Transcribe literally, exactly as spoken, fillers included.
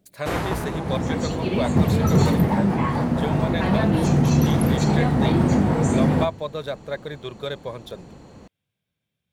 ସ୍ଥାନଟି ସେହି ପର୍ଯ୍ୟଟକଙ୍କୁ ଆକର୍ଷିତ କରିଥାଏ ଯେଉଁମାନେ ଲଞ୍ଚ ଟି ଏଷ୍ଟେଟ୍ ଦେଇ ଲମ୍ବା ପଦଯାତ୍ରା କରି ଦୁର୍ଗରେ ପହଞ୍ଚନ୍ତି।